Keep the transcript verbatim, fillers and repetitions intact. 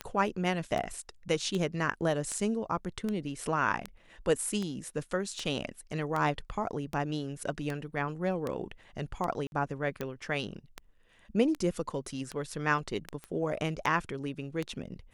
quite manifest that she had not let a single opportunity slide, but seized the first chance and arrived partly by means of the Underground Railroad and partly by the regular train. Many difficulties were surmounted before and after leaving Richmond,